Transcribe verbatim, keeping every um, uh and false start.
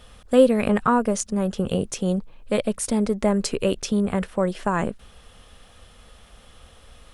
Later in August nineteen eighteen, it extended them to eighteen and forty-five.